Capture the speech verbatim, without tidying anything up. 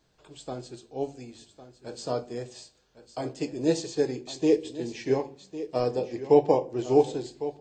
circumstances of these uh, sad deaths and take the necessary steps to ensure uh, that the proper resources